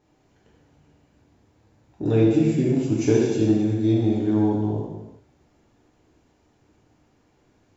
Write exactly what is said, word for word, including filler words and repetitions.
найди фильм с участием евгения леонова